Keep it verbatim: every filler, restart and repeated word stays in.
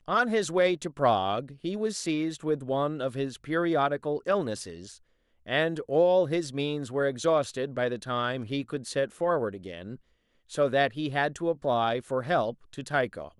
On his way to Prague, he was seized with one of his periodical illnesses, and all his means were exhausted by the time he could set forward again, so that he had to apply for help to Tycho.